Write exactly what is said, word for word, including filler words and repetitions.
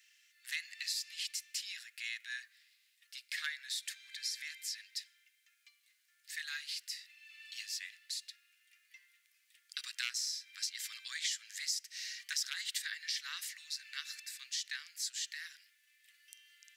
wenn es nicht Tiere gäbe, die keines Todes wert sind. Vielleicht ihr selbst. Aber das, was ihr von euch schon wisst, das reicht für eine schlaflose Nacht von Stern zu Stern.